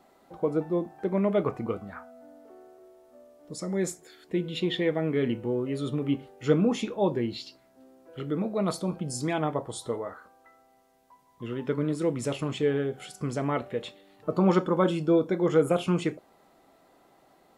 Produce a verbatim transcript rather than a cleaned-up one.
Podchodzę do tego nowego tygodnia. To samo jest w tej dzisiejszej Ewangelii, bo Jezus mówi, że musi odejść, żeby mogła nastąpić zmiana w apostołach. Jeżeli tego nie zrobi, zaczną się wszystkim zamartwiać. A to może prowadzić do tego, że zaczną się